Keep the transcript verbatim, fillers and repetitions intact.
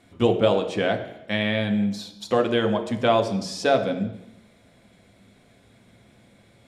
Bill Belichick, and started there in what, two thousand seven.